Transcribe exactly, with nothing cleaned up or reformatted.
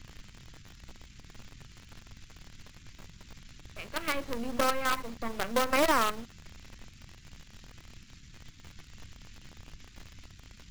Bạn có hay thường đi bơi không? Một tuần bạn bơi mấy lần?